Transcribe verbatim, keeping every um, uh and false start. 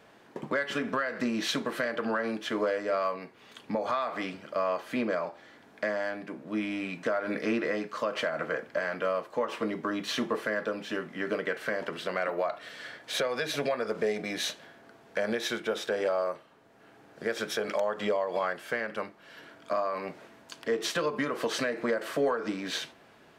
We actually bred the Super Phantom Rain to a um, Mojave uh, female, and we got an eight A clutch out of it. And uh, of course, when you breed Super Phantoms, you're, you're going to get Phantoms no matter what. So this is one of the babies, and this is just a, uh, I guess it's an R D R line Phantom. Um, it's still a beautiful snake. We had four of these.